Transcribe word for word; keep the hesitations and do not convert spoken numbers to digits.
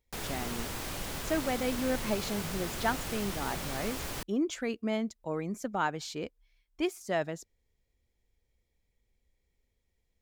So whether you're a patient who has just been diagnosed, in treatment or in survivorship, this service